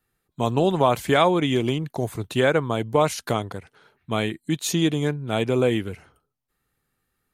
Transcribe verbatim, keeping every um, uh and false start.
Manon waard fjouwer jier lyn konfrontearre mei boarstkanker mei útsiedingen nei de lever.